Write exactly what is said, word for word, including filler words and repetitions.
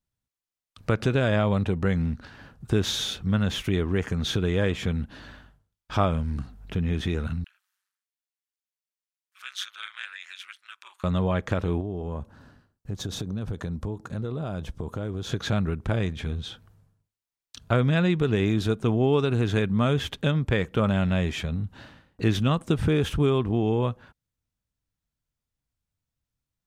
But today I want to bring this ministry of reconciliation home to New Zealand. Vincent O'Malley has written a book on the Waikato War. It's a significant book and a large book, over six hundred pages. O'Malley believes that the war that has had most impact on our nation is not the First World War